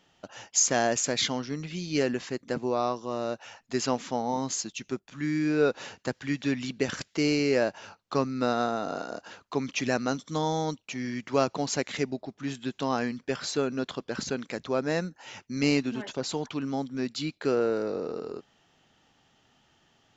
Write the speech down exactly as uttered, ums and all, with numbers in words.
Ça, ça change une vie, euh, le fait d'avoir euh, des enfants. C'est- Tu peux plus, euh, t'as plus de liberté euh, comme, euh, comme tu l'as maintenant. Tu dois consacrer beaucoup plus de temps à une personne, autre personne qu'à toi-même. Mais de toute Ouais. façon, tout le monde me dit que